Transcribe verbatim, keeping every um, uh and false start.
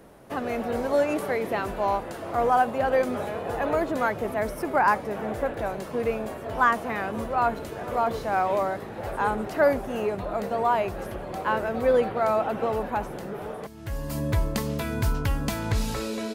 Coming into the Middle East, for example, or a lot of the other emerging markets are super active in crypto, including Latin, Russia, or um, Turkey, or, or the likes, um, and really grow a global presence.